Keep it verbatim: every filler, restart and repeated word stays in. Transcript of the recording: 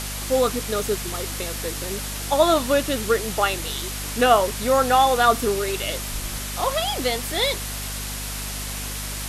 full of Hypnosis Mice fanfiction, all of which is written by me. No, you're not allowed to read it. Oh hey, Vincent!